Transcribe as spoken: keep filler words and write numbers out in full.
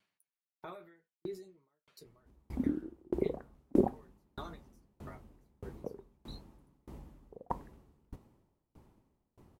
However, using mark-to-market it reports non-existent profits for these features.